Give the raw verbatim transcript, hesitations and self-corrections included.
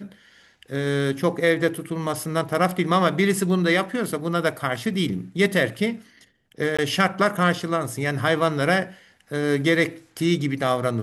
e, çok evde tutulmasından taraf değilim ama birisi bunu da yapıyorsa buna da karşı değilim. Yeter ki e, şartlar karşılansın. Yani hayvanlara e, gerektiği gibi davranılsın.